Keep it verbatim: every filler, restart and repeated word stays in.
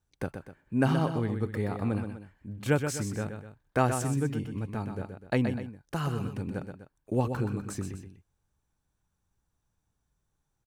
ꯅꯍꯥ ꯑꯣꯏꯔꯤꯕ ꯀꯌꯥ ꯑꯃꯅ ꯗ꯭ꯔꯒꯁꯤꯡꯗ ꯇꯥꯁꯤꯟꯕꯒꯤ ꯃꯇꯥꯡꯗ ꯑꯩꯅ ꯇꯥꯕ ꯃꯇꯝꯗ ꯋꯥꯈꯜ ꯃꯛꯁꯤꯜꯂꯤ꯫